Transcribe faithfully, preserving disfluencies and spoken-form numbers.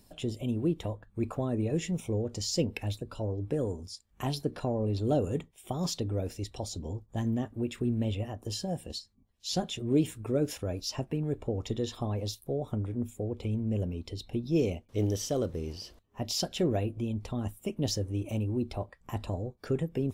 such as Eniwetok, require the ocean floor to sink as the coral builds. As the coral is lowered, faster growth is possible than that which we measure at the surface. Such reef growth rates have been reported as high as four hundred fourteen millimeters per year in the Celebes. At such a rate, the entire thickness of the Eniwetok atoll could have been